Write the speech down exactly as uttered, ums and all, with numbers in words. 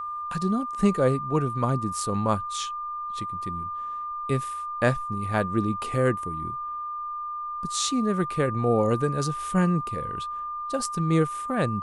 I do not think I would have minded so much, she continued, if Ethne had really cared for you. But she never cared more than as a friend cares, just a mere friend.